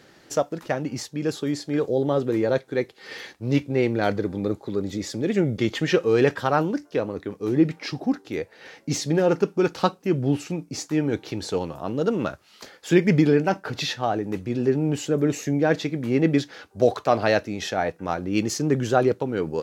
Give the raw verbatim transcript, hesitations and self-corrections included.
hesapları kendi ismiyle soy ismiyle olmaz, böyle yarak kürek nickname'lerdir bunların kullanıcı isimleri. Çünkü geçmişe öyle karanlık ki, aman akıyorum, öyle bir çukur ki ismini aratıp böyle tak diye bulsun istemiyor kimse onu, anladın mı? Sürekli birilerinden kaçış halinde, birilerinin üstüne böyle sünger çekip yeni bir boktan hayat inşa etme halinde. Yenisini de güzel yapamıyor bu